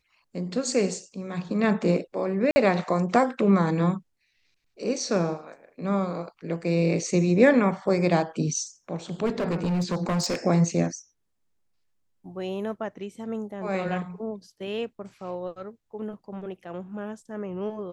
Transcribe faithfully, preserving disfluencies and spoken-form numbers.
Entonces, imagínate, volver al contacto humano, eso no, lo que se vivió no fue gratis. Por supuesto que tiene sus consecuencias. Bueno, Patricia, me encantó hablar Bueno, con usted. Por favor, nos comunicamos más a menudo.